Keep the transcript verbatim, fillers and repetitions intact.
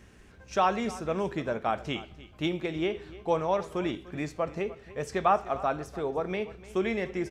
चालीस रनों की दरकार थी। टीम के लिए कॉनोर सोली क्रीज पर थे। इसके बाद अड़तालीसवें ओवर में सोली ने तीस